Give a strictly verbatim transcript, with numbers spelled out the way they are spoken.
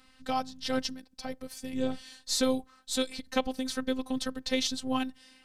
God's judgment type of thing. Yeah. So, so a couple things for biblical interpretations. One,